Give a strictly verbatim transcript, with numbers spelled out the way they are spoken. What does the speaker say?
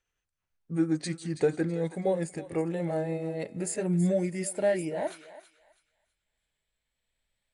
Desde chiquita he tenido como este problema de, de ser muy distraída.